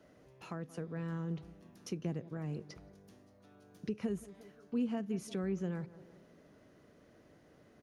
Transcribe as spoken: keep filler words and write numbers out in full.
parts around to get it right. Because we have these stories in our